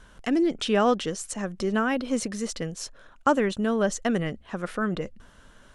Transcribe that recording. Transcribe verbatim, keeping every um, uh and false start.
Eminent geologists have denied his existence, others no less eminent have affirmed it.